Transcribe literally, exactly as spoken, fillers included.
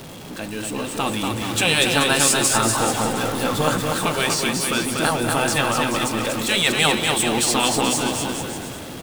感觉说到底就有点像在试插口红，想说会不会兴奋，但我发现好像没什么感觉，就也没有没有灼烧或是